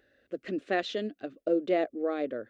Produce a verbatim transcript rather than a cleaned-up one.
The Confession of Odette Ryder.